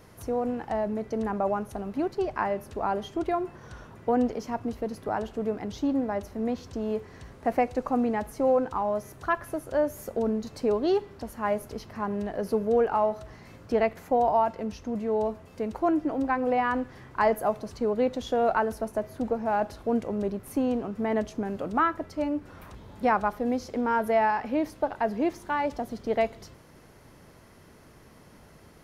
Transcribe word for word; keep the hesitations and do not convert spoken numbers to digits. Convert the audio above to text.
Mit dem Number One Salon Beauty als duales Studium, und ich habe mich für das duale Studium entschieden, weil es für mich die perfekte Kombination aus Praxis ist und Theorie. Das heißt, ich kann sowohl auch direkt vor Ort im Studio den Kundenumgang lernen, als auch das Theoretische, alles was dazugehört rund um Medizin und Management und Marketing. Ja, war für mich immer sehr hilfsber- also hilfsreich, dass ich direkt